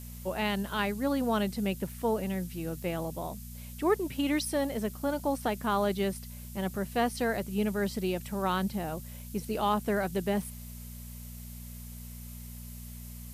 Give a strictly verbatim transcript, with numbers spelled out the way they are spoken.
and I really wanted to make the full interview available. Jordan Peterson is a clinical psychologist and a professor at the University of Toronto. He's the author of the best